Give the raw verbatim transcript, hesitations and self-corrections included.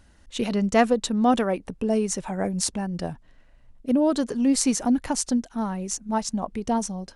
She had endeavoured to moderate the blaze of her own splendour, in order that Lucy's unaccustomed eyes might not be dazzled.